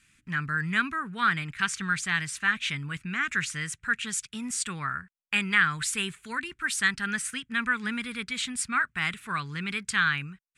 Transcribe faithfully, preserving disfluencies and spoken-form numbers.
Number number one in customer satisfaction with mattresses purchased in-store. And now save forty percent on the Sleep Number limited edition smart bed for a limited time.